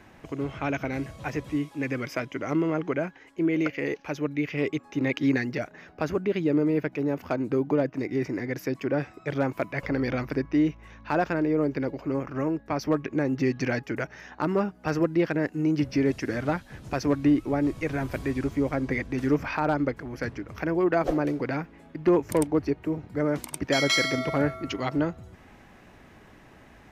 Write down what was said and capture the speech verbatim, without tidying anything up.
kun haala kanaan asitti na dabarsaa jechuudha. Amma maal godha imeelii kee paaswordii kee itti naqii naan jaa. Paaswordii kiyyamamee fakkeenyaaf kan doggoraa itti naqee isin agarsiisa jechuudha. Irraanfadha akka nama irraanfatetti haala kanaan yeroo itti naqu kun wrong password naan jee jira jechuudha. Amma paaswordii kana ni jijjiirra jechuudha. Irraa paaswordii waan irraanfadhee jiruuf yookaan tagadhee jiruuf haaraan bakka buusa jechuudha. Kana godhuudhaaf maaliin godha iddoo forgot jettu gama bitaa irratti argamtu kana ni cuqaafna.